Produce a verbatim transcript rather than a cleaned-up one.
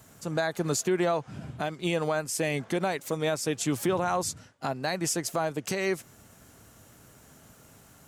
I'm back in the studio. I'm Ian Wentz saying good night from the S H U Fieldhouse on ninety-six point five The Cave.